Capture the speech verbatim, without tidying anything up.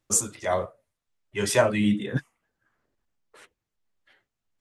是比较有效率一点。